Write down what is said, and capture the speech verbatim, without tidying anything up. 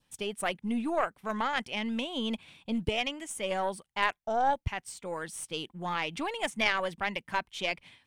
states like New York, Vermont, and Maine in banning the sales at all pet stores statewide. Joining us now is Brenda Kupchik,